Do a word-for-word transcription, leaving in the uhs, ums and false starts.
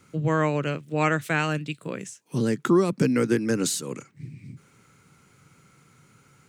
world of waterfowl and decoys? Well, I grew up in northern Minnesota.